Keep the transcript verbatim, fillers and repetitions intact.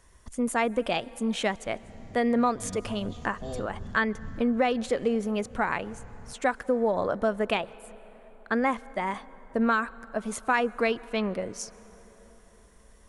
inside the gate and shut it. Then the monster came back to it, and, enraged at losing his prize, struck the wall above the gate, and left there the mark of his five great fingers.